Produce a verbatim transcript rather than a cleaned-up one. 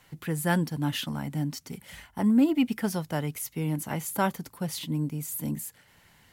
present a national identity. And maybe because of that experience, I started questioning these things.